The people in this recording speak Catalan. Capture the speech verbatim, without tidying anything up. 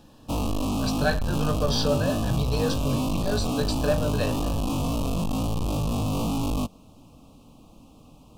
Es tracta d'una persona amb idees polítiques d'extrema dreta.